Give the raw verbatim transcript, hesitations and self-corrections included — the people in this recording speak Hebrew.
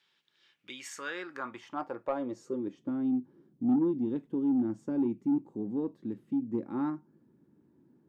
בישראל גם בשנת אלפיים עשרים ושתיים מינוי דירקטורים נעשה לעתים קרובות לפי דעה